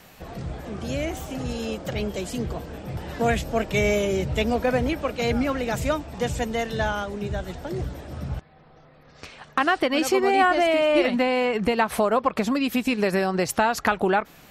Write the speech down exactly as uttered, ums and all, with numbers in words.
diez y treinta y cinco. Pues porque tengo que venir, porque es mi obligación defender la unidad de España. Ana, ¿tenéis bueno, idea de, de, del aforo? Porque es muy difícil desde donde estás calcular